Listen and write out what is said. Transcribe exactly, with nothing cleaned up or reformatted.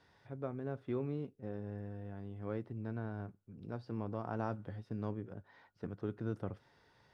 بحب اعملها في يومي آه يعني هواية ان انا نفس الموضوع العب، بحيث ان هو بيبقى زي ما تقول كده ترفيه